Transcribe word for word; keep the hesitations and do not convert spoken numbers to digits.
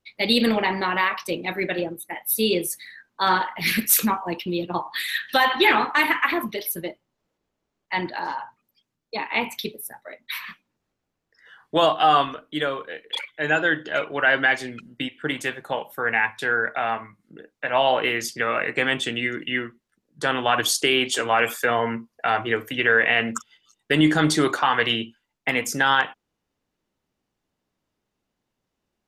that even when I'm not acting, everybody on set sees. Uh, it's not like me at all. But, you know, I, ha I have bits of it. And, uh, yeah, I have to keep it separate. Well, um, you know, another, uh, what I imagine be pretty difficult for an actor um, at all is, you know, like I mentioned, you, you've done a lot of stage, a lot of film, um, you know, theater, and then you come to a comedy and it's not